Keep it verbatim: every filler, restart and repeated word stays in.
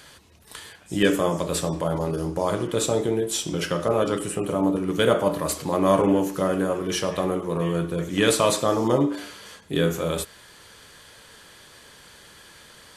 Եվ համապատասխան պայմաններում պահելու տեսանկյունից բժշկական աջակցություն տրամադրելու վերապատրաստման առումով կարելի ավելի շատ անել, որովհետև ես հասկանում եմ եւ